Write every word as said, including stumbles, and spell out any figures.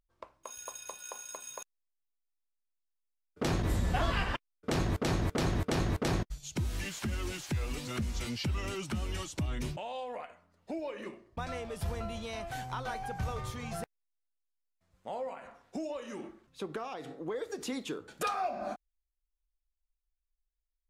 Spooky, scary skeletons and shivers down your spine. All right, who are you? My name is Wendy and I like to blow trees. All right, who are you? So guys, where's the teacher? Dumb!